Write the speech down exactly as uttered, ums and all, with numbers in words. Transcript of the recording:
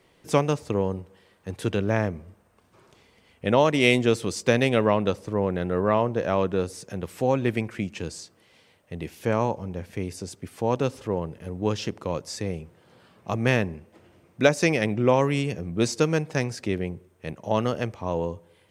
on the throne and to the Lamb. And all the angels were standing around the throne and around the elders and the four living creatures, and they fell on their faces before the throne and worshipped God, saying, Amen. Blessing and glory and wisdom and thanksgiving and honor and power